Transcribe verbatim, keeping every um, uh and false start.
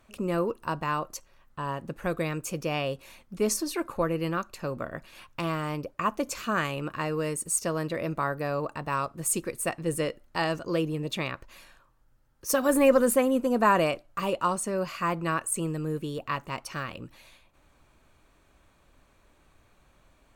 Note about uh, the program today. This was recorded in October, and at the time I was still under embargo about the secret set visit of Lady and the Tramp. So I wasn't able to say anything about it. I also had not seen the movie at that time.